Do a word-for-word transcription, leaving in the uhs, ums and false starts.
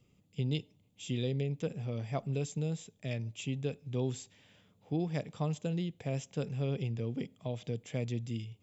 In it, she lamented her helplessness and chided those who had constantly pestered her in the wake of the tragedy.